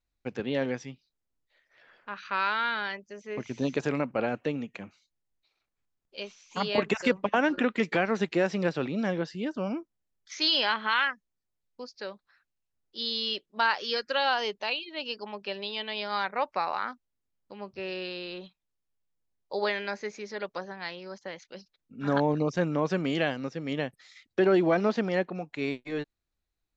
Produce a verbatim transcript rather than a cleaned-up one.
Batería, algo así. Ajá, Porque tiene que entonces hacer una parada técnica. es Ah, porque es que cierto. paran, creo que el carro se queda sin gasolina, algo así, eso, ¿no? Sí, ajá, justo. Y va, y otro detalle de que como que el niño no llevaba ropa, ¿va? Como que, o bueno, no sé si eso lo pasan ahí o hasta después. Ajá. No, no se, no se mira, no se mira. Pero igual no se mira como que ellos